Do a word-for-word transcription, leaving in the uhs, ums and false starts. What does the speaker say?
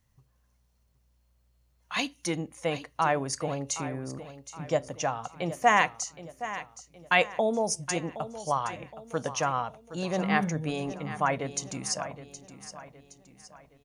I didn't think I was going to get the job. In fact, I almost didn't apply for the job, even after being invited to do so.